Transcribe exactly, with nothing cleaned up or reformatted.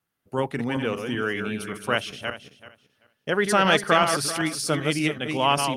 broken window theory needs refreshing. Every time I cross the street, some idiot in a glossy